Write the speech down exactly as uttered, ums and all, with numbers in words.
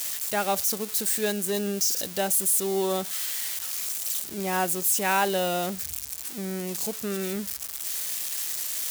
darauf zurückzuführen sind, dass es so ja, soziale mh, Gruppen